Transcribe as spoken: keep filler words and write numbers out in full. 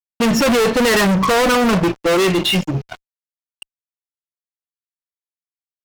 pensò di ottenere ancora una vittoria decisiva.